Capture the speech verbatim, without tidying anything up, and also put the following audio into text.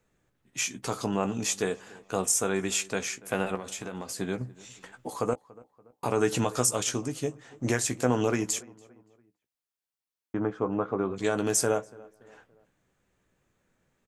Şu takımların işte Galatasaray, Beşiktaş, Fenerbahçe'den bahsediyorum. O kadar aradaki makas açıldı ki gerçekten onlara yetişmek zorunda kalıyorlar. Yani mesela